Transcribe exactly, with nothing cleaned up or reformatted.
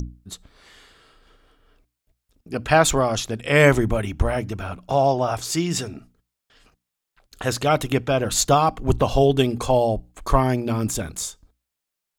The pass rush that everybody bragged about all off season has got to get better. Stop with the holding call crying nonsense.